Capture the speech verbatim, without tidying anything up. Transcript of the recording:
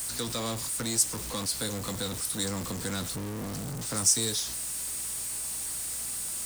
Porque ele estava a referir-se, porque quando se pega um campeonato português ou um campeonato francês,